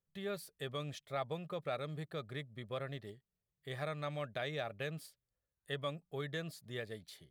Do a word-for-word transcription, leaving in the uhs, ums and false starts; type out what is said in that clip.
କ୍ଲଟିୟସ୍ ଏବଂ ଷ୍ଟ୍ରାବୋଙ୍କ ପ୍ରାରମ୍ଭିକ ଗ୍ରୀକ୍ ବିବରଣୀରେ ଏହାର ନାମ ଡାଇଆର୍ଡେନ୍‌ସ୍ ଏବଂ ଓଇଡେନ୍‌ସ୍ ଦିଆଯାଇଛି ।